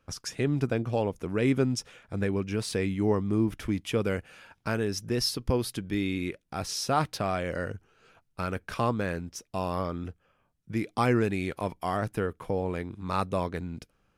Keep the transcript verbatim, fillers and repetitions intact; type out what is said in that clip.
asks him to then call up the Ravens, and they will just say your move to each other. And is this supposed to be a satire and a comment on the irony of Arthur calling Mad Dog and